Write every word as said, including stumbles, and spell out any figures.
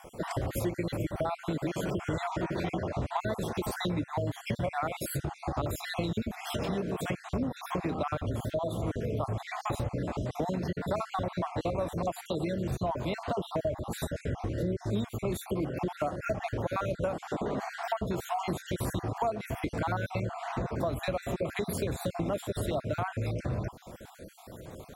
significado desse tempo mais de cem milhões de reais a serem investidos em duas unidades socioeducativas, onde cada uma delas nós teremos noventa jogos com infraestrutura adequada, condições de se qualificarem, fazer a sua reinserção na sociedade.